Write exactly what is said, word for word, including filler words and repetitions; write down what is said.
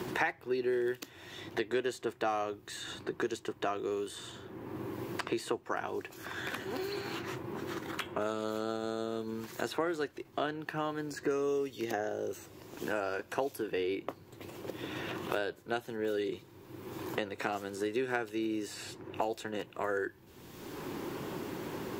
Pack leader, the goodest of dogs, the goodest of doggos. He's so proud. Um, as far as like the uncommons go, you have uh, Cultivate, but nothing really in the commons. They do have these alternate art